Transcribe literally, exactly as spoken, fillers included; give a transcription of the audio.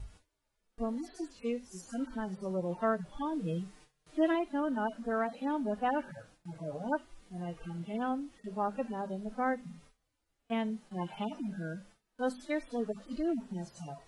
Well, Missus Jukes is sometimes a little hard upon me, yet I know not where I am without her. I go up, and I come down to walk about in the garden, and, not having her, know scarcely what to do with myself.